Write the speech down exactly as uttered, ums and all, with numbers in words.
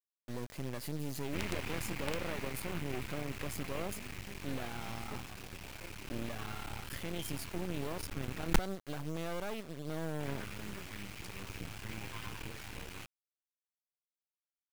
la generación dieciséis bit, la clásica guerra de consolas me gustaban casi todas. La, la Genesis uno y dos me encantan. Las Mega Drive no...